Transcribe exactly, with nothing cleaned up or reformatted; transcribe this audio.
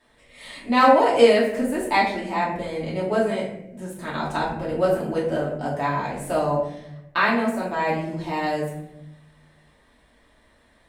Now, what if, because this actually happened, and it wasn't, this is kind of off topic, but it wasn't with a, a guy. So I know somebody who has